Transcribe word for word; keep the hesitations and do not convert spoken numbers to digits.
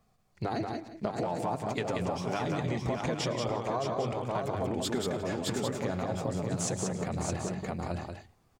Nein? Nein? Na, worauf wartet ihr dann noch? Rein in den Podcatcher eurer Wahl und einfach mal losgesagt. Folgt gerne auf unserem Instagram-Kanal.